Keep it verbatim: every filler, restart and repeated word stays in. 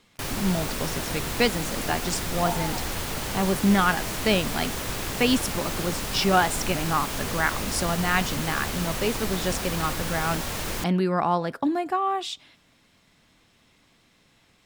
multiple six-figure businesses. That just wasn't, that was not a thing. Like, Facebook was just getting off the ground. So imagine that, you know, Facebook was just getting off the ground and we were all like, oh my gosh,